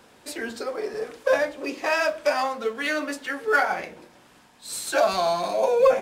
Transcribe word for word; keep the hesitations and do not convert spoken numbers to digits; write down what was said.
Sir, so in fact, we have found the real Mister Fry. So...